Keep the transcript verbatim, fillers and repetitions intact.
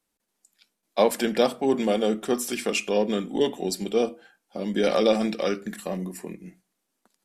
Auf dem Dachboden meiner kürzlich verstorbenen Urgroßmutter haben wir allerhand alten Kram gefunden.